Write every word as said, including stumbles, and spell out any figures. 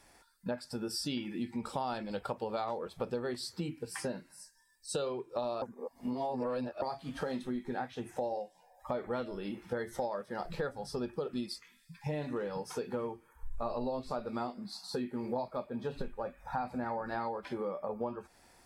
next to the sea that you can climb in a couple of hours, but they're very steep ascents. So uh, are in the rocky terrains where you can actually fall quite readily, very far if you're not careful. So they put up these handrails that go uh, alongside the mountains, so you can walk up in just a, like half an hour, an hour to a, a wonderful